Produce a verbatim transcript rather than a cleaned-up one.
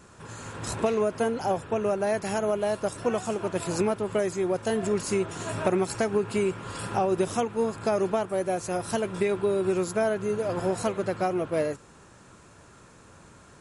خپل وطن او خپل ولایت هر ولایت خپل خلکو ته خدمت وکړي سي وطن جوړ سي پرمختګ وکړي او د خلکو کاروبار پیدا سي خلک به روزګار دي خلکو ته کارونه پیدا